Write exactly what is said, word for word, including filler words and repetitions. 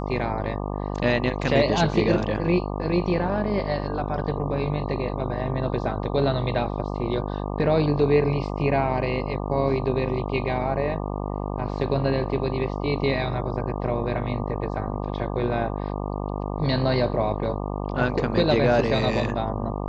tirare. Eh, neanche cioè, a me piace anzi, piegare. Ri ritirare è la parte probabilmente che, vabbè, è meno pesante, quella non mi dà fastidio, però il doverli stirare e poi doverli piegare a seconda del tipo di vestiti è una cosa che trovo veramente pesante, cioè quella mi annoia proprio. Anche a me quella piegare... penso sia una condanna.